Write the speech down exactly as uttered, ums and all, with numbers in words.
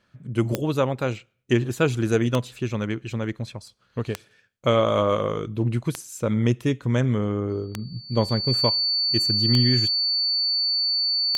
de gros avantages. Et ça, je les avais identifiés, j'en avais, j'en avais conscience. Ok. Euh, donc du coup, ça me mettait quand même euh, dans un confort et ça diminuait juste.